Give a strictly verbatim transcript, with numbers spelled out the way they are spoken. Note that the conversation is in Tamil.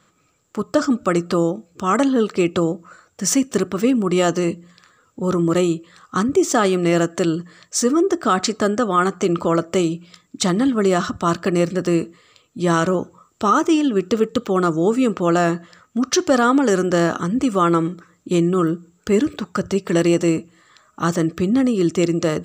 புத்தகம் படித்தோ பாடல்கள் கேட்டோ திசை திருப்பவே முடியாது. ஒரு முறை அந்தி சாயும் நேரத்தில் சிவந்து காட்சி தந்த வானத்தின் கோலத்தை ஜன்னல் வழியாக பார்க்க நேர்ந்தது. யாரோ பாதியில் விட்டுவிட்டு போன ஓவியம் போல முற்று பெறாமல் இருந்த அந்தி வானம் என்னுள் பெருந்துக்கத்தை கிளறியது. அதன் பின்னணியில் தெரிந்த